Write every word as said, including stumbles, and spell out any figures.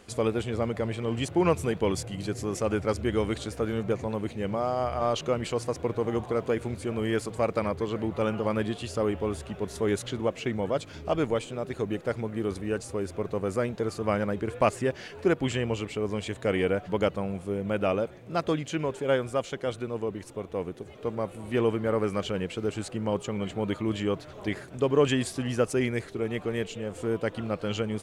Ale też nie zamykamy się na ludzi z północnej Polski, gdzie co zasady tras biegowych czy stadionów biatlonowych nie ma, a Szkoła Mistrzostwa Sportowego, która tutaj funkcjonuje, jest otwarta na to, żeby utalentowane dzieci z całej Polski pod swoje skrzydła przyjmować, aby właśnie na tych obiektach mogli rozwijać swoje sportowe zainteresowania, najpierw pasje, które później może przerodzą się w karierę bogatą w medale. Na to liczymy, otwierając zawsze każdy nowy obiekt sportowy. To, to ma wielowymiarowe znaczenie. Przede wszystkim ma odciągnąć młodych ludzi od tych dobrodziejstw cywilizacyjnych, które niekoniecznie w takim natężeniu